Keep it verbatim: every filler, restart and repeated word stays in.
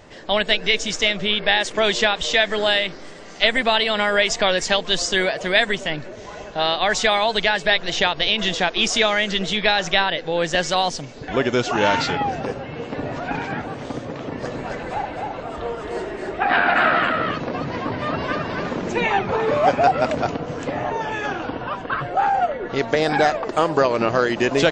I want to thank Dixie Stampede, Bass Pro Shop, Chevrolet, everybody on our race car that's helped us through through everything. Uh, R C R, all the guys back at the shop, the engine shop, E C R Engines, you guys got it, boys. That's awesome. Look at this reaction. He abandoned that umbrella in a hurry, didn't he? Check